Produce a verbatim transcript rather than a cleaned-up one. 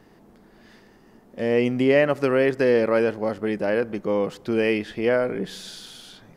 Uh, in the end of the race, the riders was very tired because two days here is